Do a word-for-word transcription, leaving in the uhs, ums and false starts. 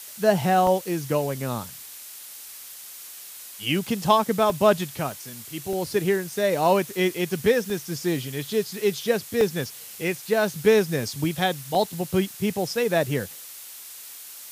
the hell is going on? You can talk about budget cuts, and people will sit here and say, "Oh, it's it, it's a business decision. It's just it's just business. It's just business." We've had multiple pe- people say that here.